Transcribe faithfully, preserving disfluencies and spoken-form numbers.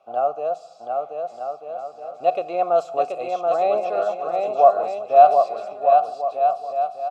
Know this, know this, know this. Know this. Nicodemus was Nicodemus a stranger to what was best, what was best, best, best.